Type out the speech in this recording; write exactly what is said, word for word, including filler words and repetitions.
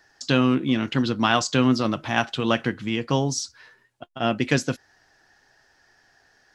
stone, you know, in terms of milestones on the path to electric vehicles, uh, because the